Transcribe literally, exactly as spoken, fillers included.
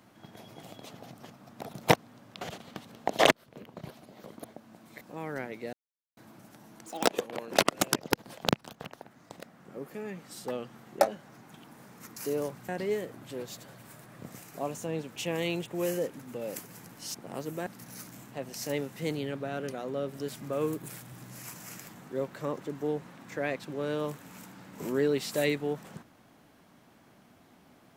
Alright, guys. Okay, so, yeah. Still about it. Just a lot of things have changed with it, but I was about to have the same opinion about it. I love this boat. Real comfortable, tracks well, really stable.